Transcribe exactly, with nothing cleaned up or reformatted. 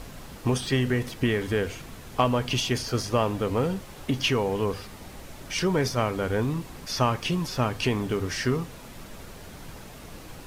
Musibet birdir ama kişi sızlandı mı iki olur. Şu mezarların sakin sakin duruşu,